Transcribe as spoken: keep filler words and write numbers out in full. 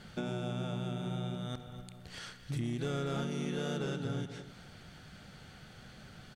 Dee da da da da da.